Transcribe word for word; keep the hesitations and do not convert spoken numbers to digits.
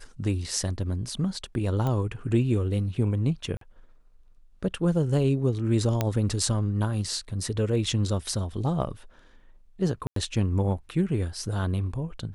these sentiments must be allowed real in human nature, but whether they will resolve into some nice considerations of self-love is a question more curious than important.